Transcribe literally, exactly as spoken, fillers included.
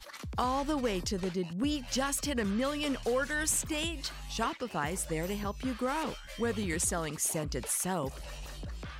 All the way to the "did we just hit a million orders" stage, Shopify's there to help you grow. Whether you're selling scented soap